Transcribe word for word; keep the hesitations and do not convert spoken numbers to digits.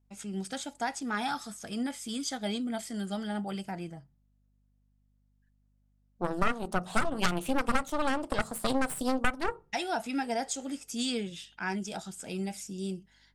في المستشفى بتاعتي معايا اخصائيين نفسيين شغالين بنفس النظام اللي انا بقولك عليه ده. والله طب حلو، يعني في مجالات شغل عندك الاخصائيين النفسيين برضو؟ ايوه، في مجالات شغل كتير عندي اخصائيين نفسيين.